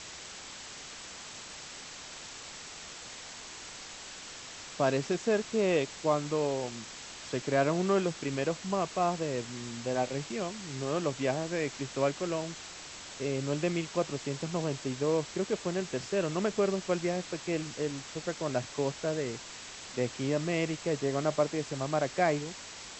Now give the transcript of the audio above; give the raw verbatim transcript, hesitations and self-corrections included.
Parece ser que cuando se crearon uno de los primeros mapas de, de la región, uno de los viajes de Cristóbal Colón, eh, no el de mil cuatrocientos noventa y dos, creo que fue en el tercero, no me acuerdo en cuál viaje fue que él, él choca con las costas de, de aquí de América, llega a una parte que se llama Maracaibo,